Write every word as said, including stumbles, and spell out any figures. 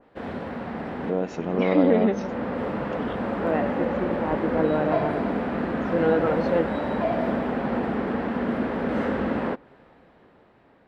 Deve essere una brava ragazza. Vabbè, sei simpatica allora, se non la conoscete.